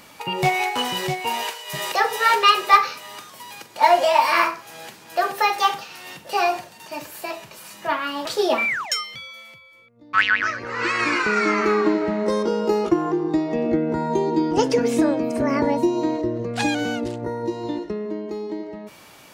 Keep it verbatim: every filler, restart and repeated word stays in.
Don't remember, uh, uh, don't forget to, to subscribe here. Little sunflowers.